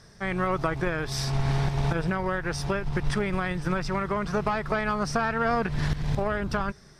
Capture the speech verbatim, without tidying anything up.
Main road like this, there's nowhere to split between lanes unless you want to go into the bike lane on the side of the road or into